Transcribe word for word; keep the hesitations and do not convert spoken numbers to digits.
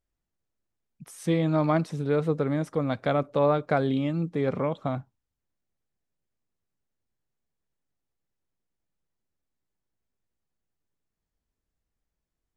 Sí, no manches, y luego terminas con la cara toda caliente y roja.